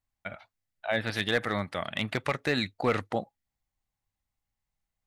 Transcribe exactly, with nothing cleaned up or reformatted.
A ver, socio, yo le pregunto, ¿en qué parte del cuerpo